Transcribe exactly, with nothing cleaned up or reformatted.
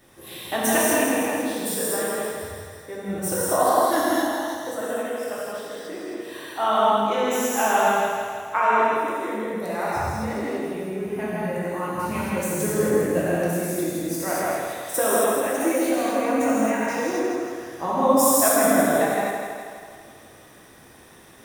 And Stephanie, she sit right in the circle, because I know you're special here too, um, is uh, I figured that many of you have been on campus during the M S C student strike. So can I see a show of hands on that too? Almost everybody.